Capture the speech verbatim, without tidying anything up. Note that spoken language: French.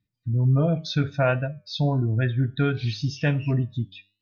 Nos mœurs fades sont le résultat du système politique.